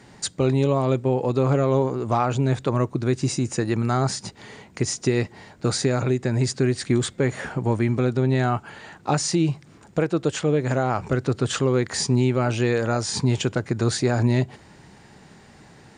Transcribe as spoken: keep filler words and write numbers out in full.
splnilo alebo odohralo vážne v tom roku dvetisícsedemnásť, keď ste dosiahli ten historický úspech vo Wimbledone a asi preto to človek hrá, preto to človek sníva, že raz niečo také dosiahne.